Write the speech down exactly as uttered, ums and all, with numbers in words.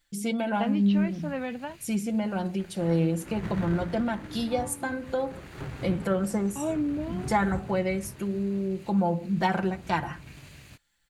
Sí me lo ¿Te han dicho eso han, de verdad? sí, sí me lo han dicho, de, es que como no te maquillas tanto, Oh, entonces no. ya no puedes tú como dar la cara.